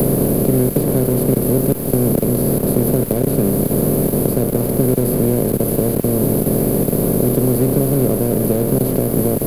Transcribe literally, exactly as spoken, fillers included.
Musik machen, aber in seltenen Staaten